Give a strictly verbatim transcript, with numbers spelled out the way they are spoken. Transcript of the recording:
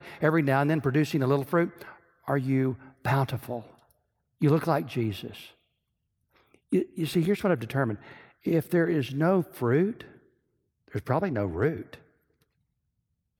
every now and then producing a little fruit? Are you bountiful? You look like Jesus. You, you see, here's what I've determined. If there is no fruit, there's probably no root.